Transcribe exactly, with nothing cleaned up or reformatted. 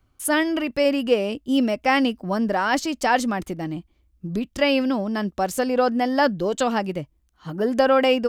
ಸಣ್ ರಿಪೇರಿಗೆ ಈ ಮೆಕ್ಯಾನಿಕ್ ಒಂದ್ರಾಶಿ ಚಾರ್ಜ್ ಮಾಡ್ತಿದಾನೆ, ಬಿಟ್ರೆ ಇವ್ನು ನನ್ ಪರ್ಸಲ್ಲಿರೋದ್ನೆಲ್ಲ ದೋಚೋ ಹಾಗಿದೆ. ಹಗಲ್ ದರೋಡೆ ಇದು!